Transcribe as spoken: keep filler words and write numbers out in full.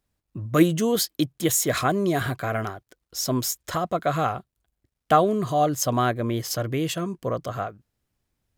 बैजूस् इत्यस्य हान्याः कारणात् संस्थापकः टौन्हाल् समागमे सर्वेषां पुरतः